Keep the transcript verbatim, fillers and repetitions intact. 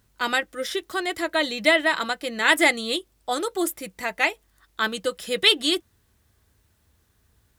আমার প্রশিক্ষণে থাকা লিডাররা আমাকে না জানিয়েই অনুপস্থিত থাকায় আমি তো ক্ষেপে গিয়ে